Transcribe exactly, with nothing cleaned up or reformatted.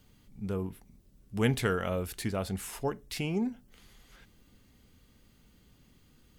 the winter of two thousand fourteen.